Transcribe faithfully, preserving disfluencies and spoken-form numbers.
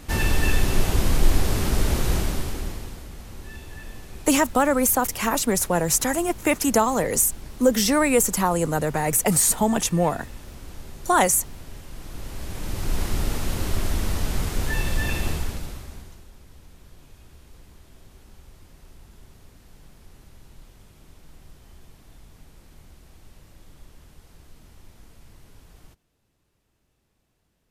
They have buttery soft cashmere sweaters starting at fifty dollars, luxurious Italian leather bags, and so much more. Plus,